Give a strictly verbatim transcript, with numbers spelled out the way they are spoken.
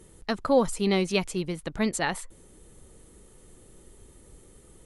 Of course he knows Yetive is the princess.